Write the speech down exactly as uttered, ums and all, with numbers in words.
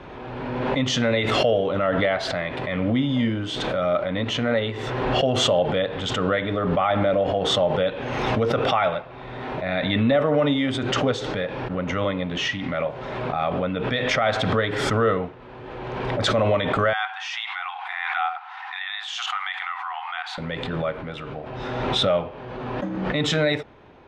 inch and an eighth hole in our gas tank, and we used uh, an inch and an eighth hole saw bit, just a regular bimetal hole saw bit with a pilot. Uh, you never want to use a twist bit when drilling into sheet metal. Uh, when the bit tries to break through, it's going to want to grab the sheet metal, and, uh, and it's just going to make an overall mess and make your life miserable. So, inch and an eighth